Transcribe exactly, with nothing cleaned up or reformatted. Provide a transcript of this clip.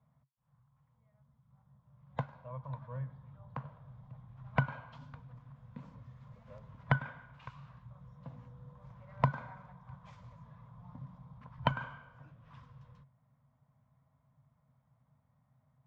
Estaba con los Braves.